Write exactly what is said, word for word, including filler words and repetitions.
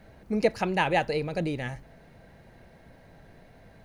มึงเก็บคำด่าไปด่าตัวเองมันก็ดีนะ